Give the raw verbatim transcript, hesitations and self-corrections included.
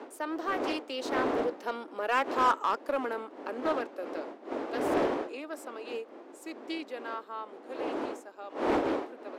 सम्भाजी तेषां विरुद्धं मराठा आक्रमणम् अन्ववर्तत। तस्मिन् एव समये सिद्दी जनाः मुघलैः सह कृतवन्तः।